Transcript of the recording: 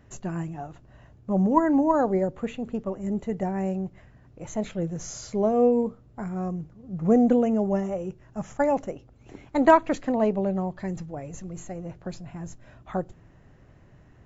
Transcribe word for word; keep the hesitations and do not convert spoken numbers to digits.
dying of. Well, more and more we are pushing people into dying essentially this slow um, dwindling away of frailty. And doctors can label in all kinds of ways, and we say the person has heart